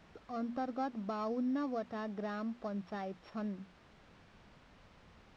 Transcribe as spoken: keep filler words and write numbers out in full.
अन्तर्गत बाउन्न वटा ग्राम पञ्चायत छन्।